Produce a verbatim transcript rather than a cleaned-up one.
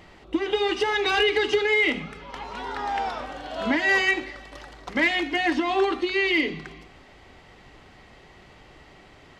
Tudo Xangari que chuni. Menk, menk bezo urti.